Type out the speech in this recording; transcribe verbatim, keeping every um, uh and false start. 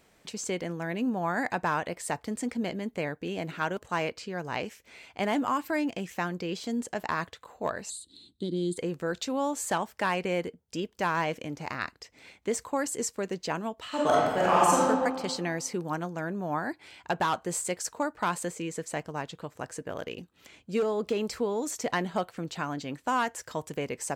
interested in learning more about acceptance and commitment therapy and how to apply it to your life. And I'm offering a Foundations of ACT course that is a virtual, self-guided deep dive into ACT. This course is for the general public, but also for practitioners who want to learn more about the six core processes of psychological flexibility. You'll gain tools to unhook from challenging thoughts, cultivate acceptance